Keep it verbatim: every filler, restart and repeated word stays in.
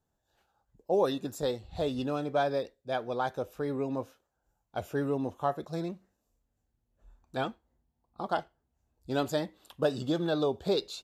Or you can say, hey, you know anybody that, that would like a free room of a free room of carpet cleaning? No? Okay. You know what I'm saying? But you give them that little pitch